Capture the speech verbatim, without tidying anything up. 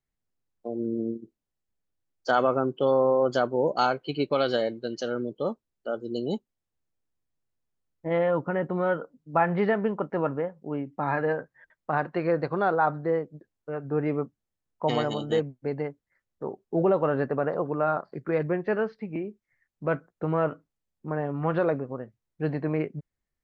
উম, চা বাগান তো যাব। আর কি কি করা যায় অ্যাডভেঞ্চারের মতো দার্জিলিং এ? হ্যাঁ, ওখানে তোমার বানজি জাম্পিং করতে পারবে। ওই পাহাড়ের পাহাড় থেকে দেখো না, লাফ দিয়ে আহ, দড়ি বে- হ্যাঁ, কোমরের হ্যাঁ, মধ্যে হ্যাঁ। বেঁধে। তো ওগুলা করা যেতে পারে। ওগুলা একটু অ্যাডভেঞ্চারাস ঠিকই, বাট তোমার মানে মজা লাগবে করে যদি তুমি